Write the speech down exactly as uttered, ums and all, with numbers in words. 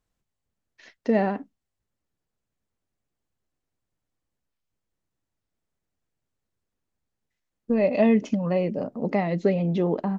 对啊，对，还是挺累的。我感觉做研究啊，